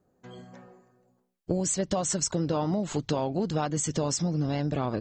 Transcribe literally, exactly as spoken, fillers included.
U Svetosavskom domu u Futogu dvadeset osmog novembra ove